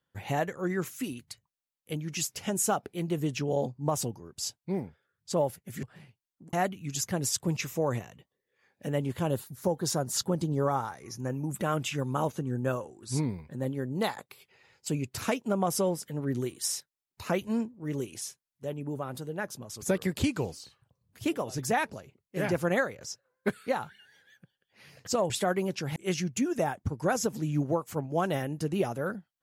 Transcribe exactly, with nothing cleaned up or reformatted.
head or your feet, and you just tense up individual muscle groups. Mm. So if, if your head, you just kind of squint your forehead, and then you kind of focus on squinting your eyes, and then move down to your mouth and your nose, mm. and then your neck. So you tighten the muscles and release. Tighten, release. Then you move on to the next muscle. It's group. Like your Kegels. Kegels, exactly, in yeah. different areas. Yeah. So starting at your head, as you do that progressively, you work from one end to the other.